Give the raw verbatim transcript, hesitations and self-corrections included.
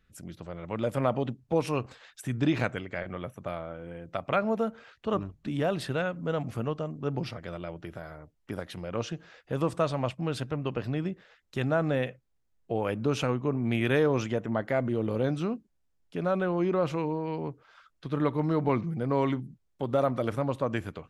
στιγμή στο Final Four. Δηλαδή θέλω να πω ότι πόσο στην τρίχα τελικά είναι όλα αυτά τα, τα πράγματα. Τώρα mm. η άλλη σειρά μένα μου φαινόταν, δεν μπορούσα να καταλάβω τι θα, τι θα ξημερώσει. Εδώ φτάσαμε ας πούμε σε πέμπτο παιχνίδι και να είναι ο εντός εισαγωγικών μοιραίος για τη Μακάμπι ο Λορέντζο και να είναι ο ήρωας ο, το τριλοκομείο Baldwin. Ενώ όλοι ποντάραμε τα λεφτά μας στο αντίθετο.